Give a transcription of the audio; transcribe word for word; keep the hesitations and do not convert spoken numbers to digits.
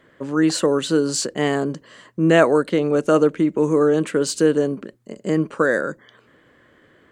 of resources and networking with other people who are interested in in prayer.